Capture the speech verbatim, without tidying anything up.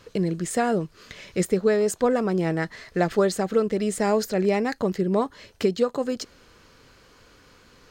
en el visado. Este jueves por la mañana, la Fuerza Fronteriza Australiana confirmó que Djokovic